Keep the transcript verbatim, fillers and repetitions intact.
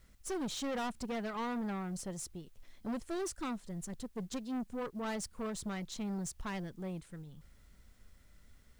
So we sheered off together, arm in arm, so to speak, and with fool's confidence I took the jigging port-wise course my chainless pilot laid for me.